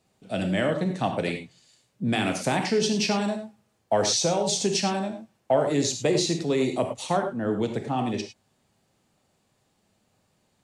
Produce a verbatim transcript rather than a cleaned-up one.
An American company manufactures in China, or sells to China, or is basically a partner with the communist